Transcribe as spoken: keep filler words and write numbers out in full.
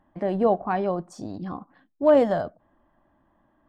的又快又急哈，为了